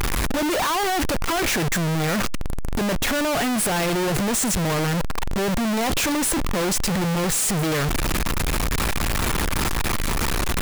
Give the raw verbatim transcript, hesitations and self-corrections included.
When the hour of departure drew near, the maternal anxiety of Missus Morland will be naturally supposed to be most severe.